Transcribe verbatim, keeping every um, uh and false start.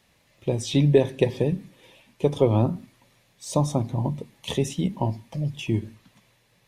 Place Gilbert Caffet, quatre-vingts, cent cinquante Crécy-en-Ponthieu